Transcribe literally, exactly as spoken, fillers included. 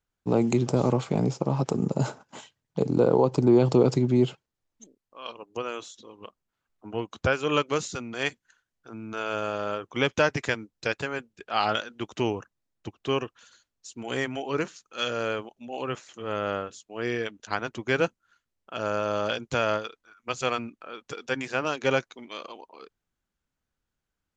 لا الجيش ده قرف يعني صراحة. الوقت اللي بياخده وقت كبير. آه، ربنا يستر بقى. أنا كنت عايز اقول لك بس ان ايه، ان آه، الكليه بتاعتي كانت تعتمد على الدكتور. دكتور اسمه ايه مقرف، آه مقرف، آه اسمه ايه امتحانات وكده. آه انت مثلا ت- تاني سنه جالك